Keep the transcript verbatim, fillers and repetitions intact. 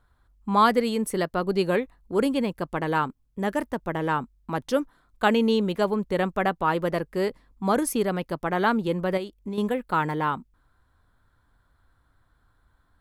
மாதிரியின் சில பகுதிகள் ஒருங்கிணைக்கப்படலாம், நகர்த்தப்படலாம் மற்றும் கணினி மிகவும் திறம்பட பாய்வதற்கு மறுசீரமைக்கப்படலாம் என்பதை நீங்கள் காணலாம்.